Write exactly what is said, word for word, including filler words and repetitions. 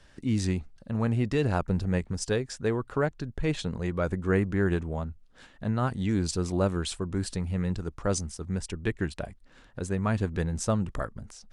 easy, and when he did happen to make mistakes, they were corrected patiently by the gray-bearded one, and not used as levers for boosting him into the presence of Mister Bickersdyke, as they might have been in some departments.